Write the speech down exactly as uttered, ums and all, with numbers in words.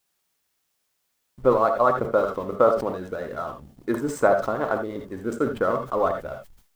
But like, I like the first one. The first one is a um, is this satire? I mean, is this a joke? I like that.